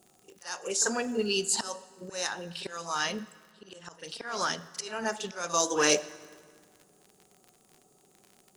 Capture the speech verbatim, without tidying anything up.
That way, someone who needs help way out in Caroline can get help in Caroline. They don't have to drive all the way